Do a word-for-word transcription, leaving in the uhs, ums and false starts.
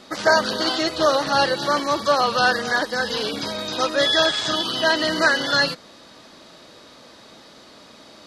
وقتی که تو حرفمو باور نداری، تو به جز سوختن من مگه